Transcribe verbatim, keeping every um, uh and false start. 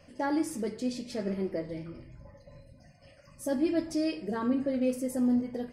इकतालीस बच्चे शिक्षा ग्रहण कर रहे हैं। सभी बच्चे ग्रामीण परिवेश से संबंधित रख